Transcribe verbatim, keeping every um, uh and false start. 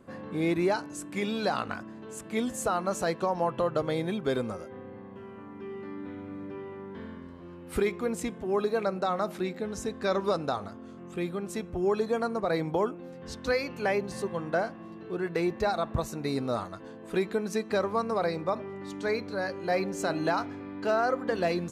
Area സ്കില്ലാണ്. Skills ആണ് psychomotor ഡൊമൈനിൽ വരുന്നത്. ഫ്രീക്വൻസി പോളിഗൺ എന്താണ്? ഫ്രീക്വൻസി കർവ് എന്താണ്? ഫ്രീക്വൻസി പോളിഗൺ എന്ന് പറയുമ്പോൾ സ്ട്രെയിറ്റ് ലൈൻസ് കൊണ്ട് ഒരു ഡേറ്റ റെപ്രസെൻ്റ് ചെയ്യുന്നതാണ്. ഫ്രീക്വൻസി കർവ് എന്ന് പറയുമ്പം സ്ട്രെയിറ്റ് ലൈൻസ് അല്ല, കർവ്ഡ് ലൈൻസ്